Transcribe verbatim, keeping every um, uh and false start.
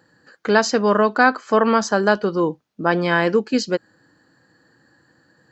Klase borrokak formaz aldatu du, baina edukiz bete du.